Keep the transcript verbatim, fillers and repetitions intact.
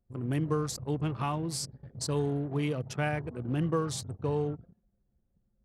members open house. So we attract the members to go